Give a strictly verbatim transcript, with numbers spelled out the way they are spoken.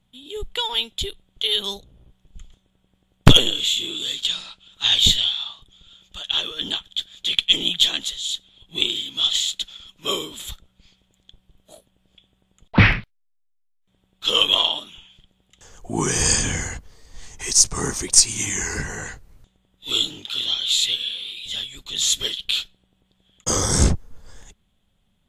you going to do? Punish you later, I shall, but I will not take any chances. We must move. Come on. Where? It's perfect here. When could I say that you can speak? Uh,